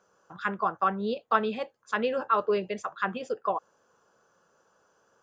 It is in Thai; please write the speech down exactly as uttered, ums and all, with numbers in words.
สำคัญก่อนตอนนี้ตอนนี้ให้ซันนี่เอาตัวเองเป็นสำคัญที่สุดก่อน